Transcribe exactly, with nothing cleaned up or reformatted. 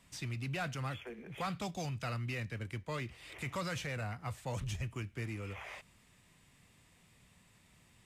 Di Biagio, ma sì, quanto sì. conta l'ambiente? Perché poi che cosa c'era a Foggia in quel periodo?